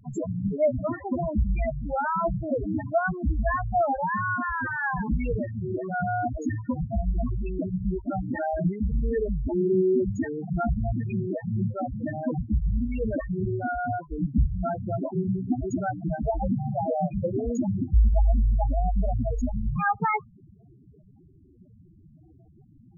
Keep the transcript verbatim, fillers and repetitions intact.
Levanta a mãozinha pro alto e vamos adorar.